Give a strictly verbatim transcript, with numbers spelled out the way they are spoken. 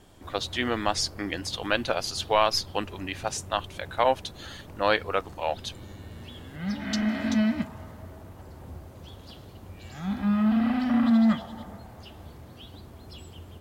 Kostüme, Masken, Instrumente, Accessoires rund um die Fastnacht verkauft, neu oder gebraucht.